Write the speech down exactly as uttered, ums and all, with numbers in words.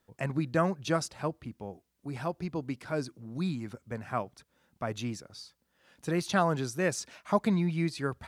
And we don't just help people. We help people because we've been helped by Jesus. Today's challenge is this: how can you use your